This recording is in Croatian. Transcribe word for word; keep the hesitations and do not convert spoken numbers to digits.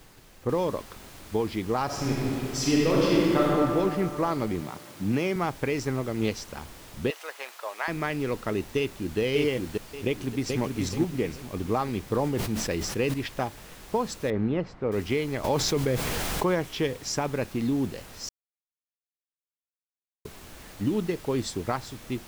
Prorok, Božji glasnik, svjedoči kako u Božjim planovima nema prezirnoga mjesta. Betlehem kao najmanji lokalitet Judeje, rekli bismo izgubljen od glavnih prometnica i središta, postaje mjesto rođenja osobe koja će sabrati ljude. Ljude koji su rasuti